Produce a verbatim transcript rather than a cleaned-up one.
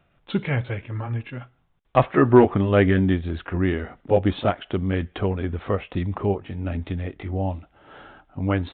to caretaker manager. After a broken leg ended his career, Bobby Saxton made Tony the first team coach in nineteen eighty-one, and when